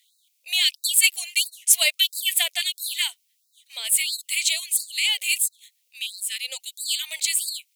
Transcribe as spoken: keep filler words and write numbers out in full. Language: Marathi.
मी आत्ताच एक उंदी स्वयंपाकघरात जाताना पाहिला. माझे अर्धे जेवण झाले आधीच. मी आजारी नको पडायला म्हणजे झाले.